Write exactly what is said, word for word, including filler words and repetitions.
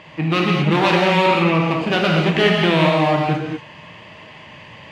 इंदौर की धरोहर है और सबसे ज्यादा विजिटेड